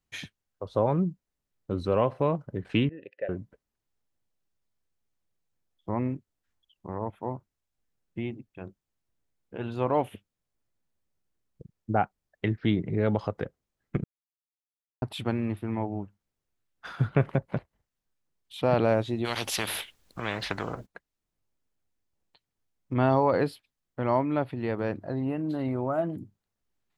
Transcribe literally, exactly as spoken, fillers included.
حصان، الزرافة، الفيل، الكلب. حصان، زرافة، فيل، الكلب. الزرافة. لا، الفيل إجابة خاطئة. محدش بان إن في موجود. سهلة يا سيدي، واحد صفر. ماشي دورك. ما هو اسم العملة في اليابان؟ الين، يوان،